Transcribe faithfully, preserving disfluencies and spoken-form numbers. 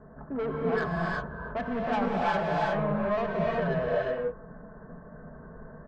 What do you tell me about it?